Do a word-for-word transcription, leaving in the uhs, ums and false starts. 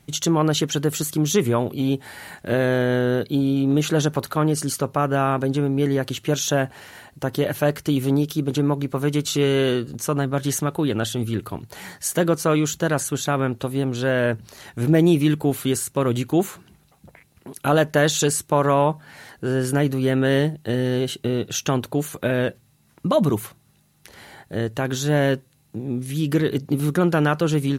czym one się przede wszystkim żywią i, yy, i myślę, że pod koniec listopada będziemy mieli jakieś pierwsze takie efekty i wyniki, będziemy mogli powiedzieć, co najbardziej smakuje naszym wilkom. Z tego, co już teraz słyszałem, to wiem, że w menu wilków jest sporo dzików, ale też sporo znajdujemy szczątków bobrów. Także wigr, wygląda na to, że wilki